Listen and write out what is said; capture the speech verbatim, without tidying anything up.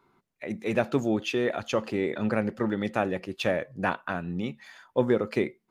hai hai dato voce a ciò che è un grande problema in Italia che c'è da anni, ovvero che